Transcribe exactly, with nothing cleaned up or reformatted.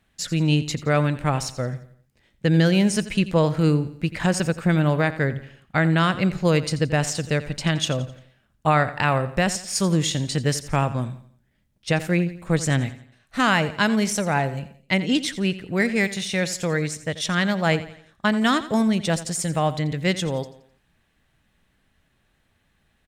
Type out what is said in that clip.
we need to grow and prosper. The millions of people who, because of a criminal record, are not employed to the best of their potential are our best solution to this problem. Jeffrey Korzenik. Hi, I'm Lisa Riley, and each week we're here to share stories that shine a light on not only justice-involved individuals,